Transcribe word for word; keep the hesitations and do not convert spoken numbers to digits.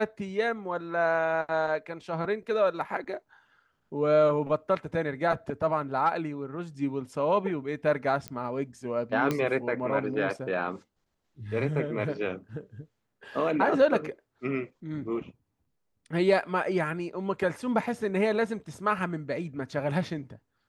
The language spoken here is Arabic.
ايام ولا كان شهرين كده ولا حاجه، وبطلت تاني. رجعت طبعا لعقلي والرشدي والصوابي، وبقيت ارجع اسمع ويجز وابي يا عم يا يوسف ريتك ما ومروان رجعت موسى. يا عم، يا ريتك ما رجعت. هو اللي عايز اقول اصلا لك امم مم. قول. هي ما يعني ام كلثوم بحس ان هي لازم تسمعها من بعيد، ما تشغلهاش انت.